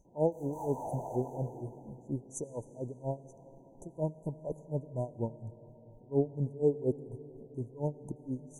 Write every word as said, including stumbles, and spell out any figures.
Only overcome the enemy itself agonized, took on the complexion of a madwoman, low and very wicked, with only the peace,